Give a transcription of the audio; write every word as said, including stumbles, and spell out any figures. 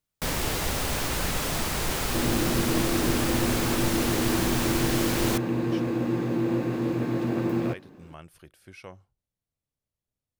Manfred Fischer